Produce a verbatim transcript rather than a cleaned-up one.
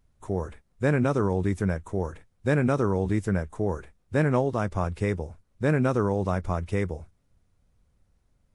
cord, then another old Ethernet cord, then another old Ethernet cord, then an old iPod cable, then another old iPod cable.